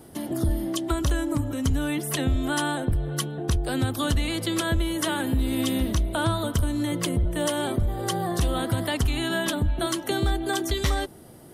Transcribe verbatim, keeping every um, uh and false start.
Maintenant de nous il se moque. Qu'on a trop dit, tu m'as mise à nu. Oh, reconnais tes torts. Tu racontes à qui veut l'entendre que maintenant tu m'as